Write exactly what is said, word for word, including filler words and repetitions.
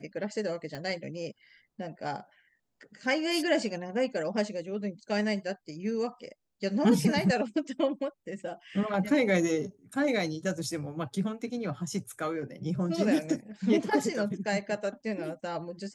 で暮らしてたわけじゃないのに、なんか、海外暮らしが長いからお箸が上手に使えないんだって言うわけ。いや、なわけないだろうって思ってさ。まあ、海外で、海外にいたとしても、まあ、基本的には箸使うよね。日本人だよね。箸の使い方っていうのはさ、もう